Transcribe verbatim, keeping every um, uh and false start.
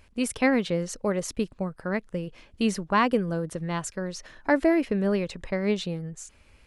These carriages, or to speak more correctly, these wagon loads of maskers, are very familiar to Parisians.